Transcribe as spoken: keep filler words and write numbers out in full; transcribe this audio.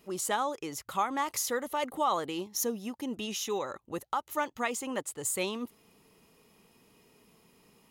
we sell is CarMax certified quality, so you can be sure with upfront pricing that's the same.